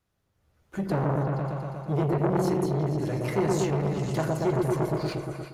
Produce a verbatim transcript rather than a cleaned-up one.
Plus tard, il est à l'initiative de la création du quartier de Fourche.